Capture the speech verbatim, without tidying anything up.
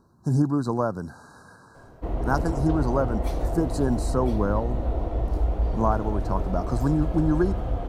in Hebrews eleven. And I think Hebrews eleven fits in so well in light of what we talked about. Because when you when you read